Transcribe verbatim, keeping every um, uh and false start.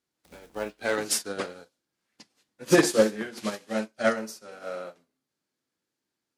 uh, grandparents. Uh, this right here is my grandparents' uh,